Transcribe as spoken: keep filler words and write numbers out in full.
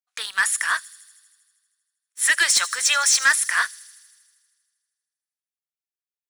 っていますか？すぐ食事をしますか？